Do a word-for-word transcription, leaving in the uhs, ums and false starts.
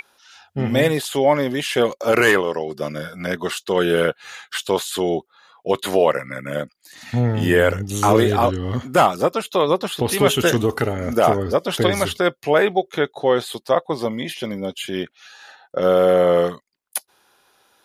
Mm-hmm. Meni su oni više railroadane nego što je, što su otvorene, ne? Hmm, jer, ali, ali, da, zato što, zato što ti imaš te, do kraja, da, zato što imaš te playbooke koje su tako zamišljeni, znači, e,